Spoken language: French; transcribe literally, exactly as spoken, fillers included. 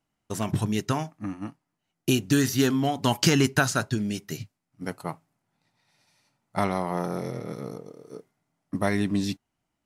dans un premier temps, mmh. et deuxièmement, dans quel état ça te mettait? D'accord. Alors, euh, bah, les musiques